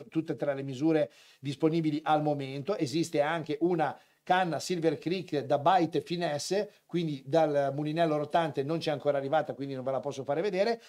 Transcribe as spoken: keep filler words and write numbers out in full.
tutte e tre le misure disponibili al momento. Esiste anche una canna Silver Creek da Bite Finesse, quindi dal mulinello rotante non c'è ancora arrivata, quindi non ve la posso fare vedere.